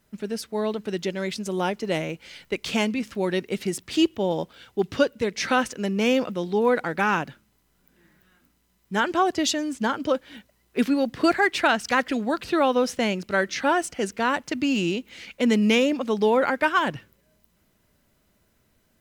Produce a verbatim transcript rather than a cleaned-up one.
for this world and for the generations alive today that can be thwarted if his people will put their trust in the name of the Lord our God. Not in politicians, not in... Pol- if we will put our trust, God can work through all those things, but our trust has got to be in the name of the Lord our God.